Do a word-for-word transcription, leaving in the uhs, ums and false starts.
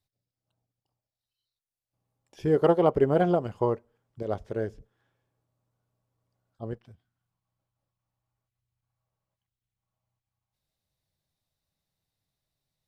Sí, yo creo que la primera es la mejor de las tres. A mí, t-